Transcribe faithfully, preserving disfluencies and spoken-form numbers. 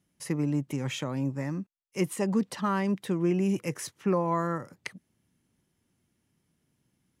possibility of showing them. It's a good time to really explore